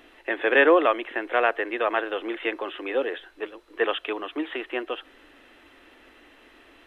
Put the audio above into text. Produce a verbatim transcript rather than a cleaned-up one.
En febrero, la O M I C Central ha atendido a más de dos mil cien consumidores, de los que unos mil seiscientos